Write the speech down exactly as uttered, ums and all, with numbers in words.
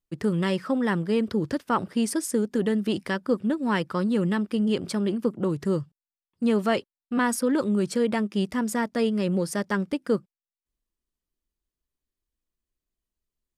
thưởng này không làm game thủ thất vọng khi xuất xứ từ đơn vị cá cược nước ngoài có nhiều năm kinh nghiệm trong lĩnh vực đổi thưởng. Nhờ vậy mà số lượng người chơi đăng ký tham gia Tây ngày một gia tăng tích cực.